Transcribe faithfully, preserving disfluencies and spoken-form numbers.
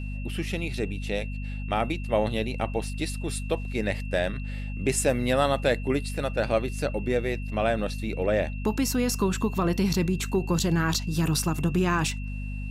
usušený hřebíček má být tmavohnědý a po stisku stopky nehtem by se měla na té kuličce, na té hlavičce objevit malé množství oleje. Popisuje zkoušku kvality hřebíčku kořenář Jaroslav Dobijáš.